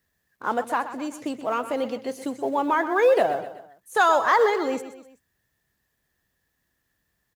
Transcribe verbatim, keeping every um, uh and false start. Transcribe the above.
I'm going to talk to these people, and I'm finna get this two for one margarita. So I literally...